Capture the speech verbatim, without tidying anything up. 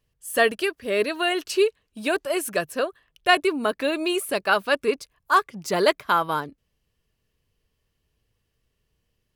سڑکہ پھیرِ وٲلۍ چھ یوٚت أسۍ گژھو تتہ مقٲمی ثقافتٕچ اکھ جھلک ہاوان۔